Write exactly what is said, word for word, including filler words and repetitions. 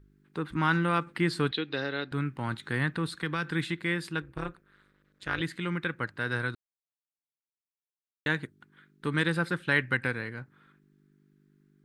तो मान लो आपकी सोचो देहरादून पहुंच गए हैं, तो उसके बाद ऋषिकेश लगभग चालीस किलोमीटर पड़ता है देहरादून। क्या? तो मेरे हिसाब से फ़्लाइट बेटर रहेगा।